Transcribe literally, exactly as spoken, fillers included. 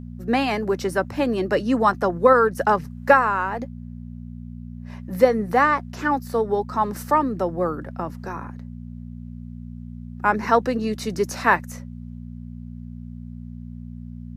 man, which is opinion, but you want the words of God, then that counsel will come from the word of God. I'm helping you to detect